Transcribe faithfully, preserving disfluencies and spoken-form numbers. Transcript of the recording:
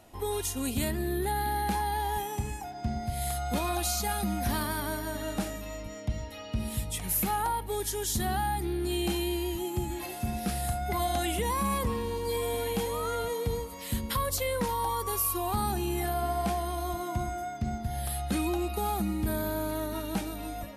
不出眼泪，我想喊，却发不出声音。我愿意抛弃我的所有。